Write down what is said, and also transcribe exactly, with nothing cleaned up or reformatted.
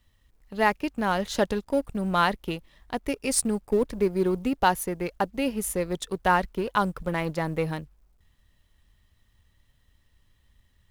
Racket ਨਾਲ shuttlecock ਨੂੰ ਮਾਰ ਕੇ ਅਤੇ ਇਸ ਨੂੰ ਕੋਰਟ ਦੇ ਵਿਰੋਧੀ ਪਾਸੇ ਦੇ ਅੱਧੇ ਹਿੱਸੇ ਵਿੱਚ ਉਤਾਰ ਕੇ ਅੰਕ ਬਣਾਏ ਜਾਂਦੇ ਹਨ।